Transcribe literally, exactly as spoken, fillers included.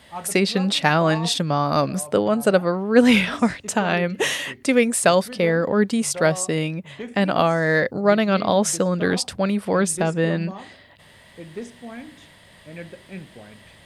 relaxation challenged moms, the ones that have a really hard time doing self-care or de-stressing and are running on all cylinders twenty-four seven. At this point and at the end point.